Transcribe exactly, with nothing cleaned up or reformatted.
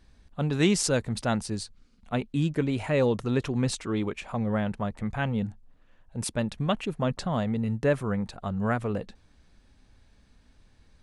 Under these circumstances, I eagerly hailed the little mystery which hung around my companion, and spent much of my time in endeavouring to unravel it.